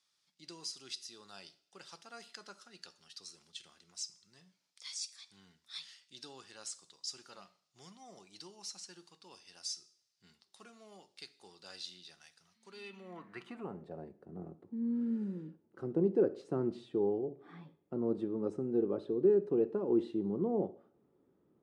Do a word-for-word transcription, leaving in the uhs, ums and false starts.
移動する必要ない。これ働き方改革の一つでももちろんありますもんね。確かに、うんはい、移動を減らすこと、それから物を移動させることを減らす、うん、これも結構大事じゃないかな。これもできるんじゃないかなと。うん簡単に言ったら地産地消、はい、あの自分が住んでる場所で採れた美味しいものを